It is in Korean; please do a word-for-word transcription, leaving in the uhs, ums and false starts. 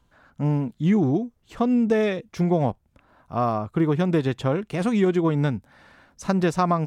음, 이후 현대중공업 아, 그리고 현대제철 계속 이어지고 있는 산재 사망